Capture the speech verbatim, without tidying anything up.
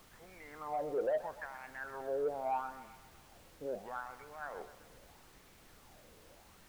พรุ่งนี้มาวันหยุดราชการนะระวังหยุดยาวด้วย